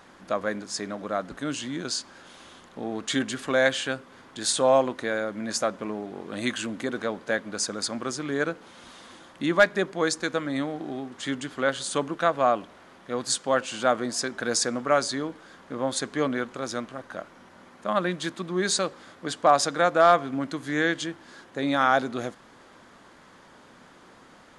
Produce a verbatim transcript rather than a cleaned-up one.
estava indo ser inaugurado daqui a uns dias, o tiro de flecha, de solo, que é administrado pelo Henrique Junqueira, que é o técnico da seleção brasileira, e vai depois ter também o, o tiro de flecha sobre o cavalo, que é outro esporte que já vem crescendo no Brasil e vão ser pioneiros trazendo para cá. Então, além de tudo isso, o espaço agradável, muito verde, tem a área do